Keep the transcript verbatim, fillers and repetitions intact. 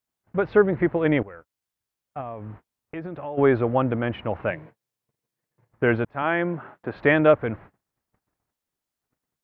But serving people anywhere um, isn't always a one-dimensional thing. There's a time to stand up and